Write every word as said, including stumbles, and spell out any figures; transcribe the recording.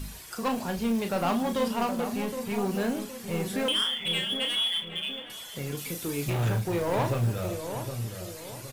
그건 관심입니다. 나무도 사람도 비, 비오는 예, 수영 예, 네, 이렇게 또 얘기해 주셨고요. 감사합니다. 감사합니다.